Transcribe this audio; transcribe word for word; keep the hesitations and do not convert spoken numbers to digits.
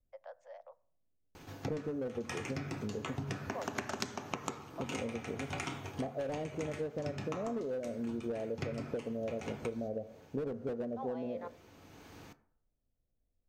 Beta zero. Controllato preso, invece. Ma era anche una cosa nazionale o era individuale? Cioè non so come era confermata. Loro giocano no, come... Era.